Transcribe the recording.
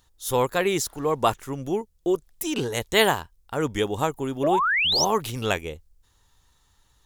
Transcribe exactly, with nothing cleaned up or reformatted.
চৰকাৰী স্কুলৰ বাথৰুমবোৰ অতি লেতেৰা আৰু ব্যৱহাৰ কৰিবলৈ বৰ ঘিণ লাগে।